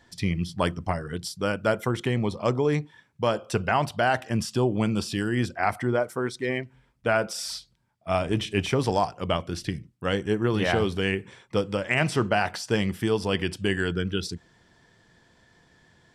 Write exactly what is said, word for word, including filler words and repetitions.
teams like the Pirates. That that first game was ugly, but to bounce back and still win the series after that first game, that's uh, it. It shows a lot about this team, right? It really yeah. shows they the the answer backs thing feels like it's bigger than just a